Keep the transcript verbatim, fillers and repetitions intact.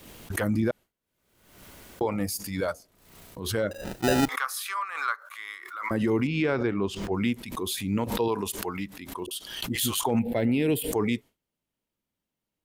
candidato honestidad. O sea, la educación en la que la mayoría de los políticos, si no todos los políticos, y sus compañeros políticos